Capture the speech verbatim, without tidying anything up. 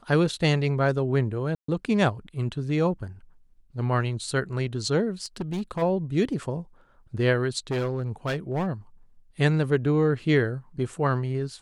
I was standing by the window and looking out into the open. The morning certainly deserves to be called beautiful. The air is still and quite warm, and the verdure here before me is